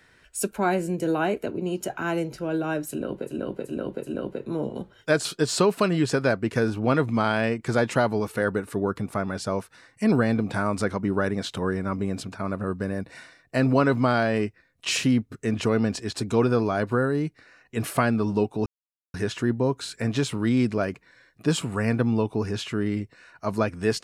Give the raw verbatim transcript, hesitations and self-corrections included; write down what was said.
surprise and delight that we need to add into our lives a little bit, a little bit, a little bit, a little bit more. That's it's so funny you said that, because one of my, because I travel a fair bit for work and find myself in random towns. Like I'll be writing a story and I'll be in some town I've never been in. And one of my cheap enjoyments is to go to the library and find the local history books and just read like this random local history of like this